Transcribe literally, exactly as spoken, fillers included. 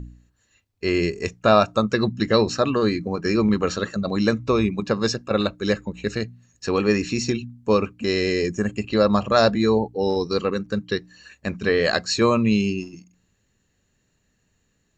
eh, está bastante complicado usarlo y como te digo, mi personaje anda muy lento y muchas veces para las peleas con jefes se vuelve difícil porque tienes que esquivar más rápido o de repente entre, entre acción y,